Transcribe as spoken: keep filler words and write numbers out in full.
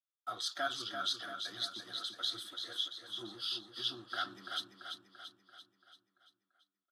Els casos i les característiques específiques d'ús és un canvi.